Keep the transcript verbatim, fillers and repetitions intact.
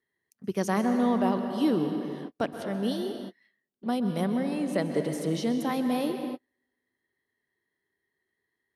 Because I don't know about you, but for me, my memories and the decisions I made,